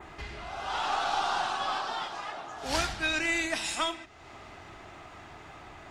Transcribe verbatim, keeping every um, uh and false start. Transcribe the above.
وبريحهم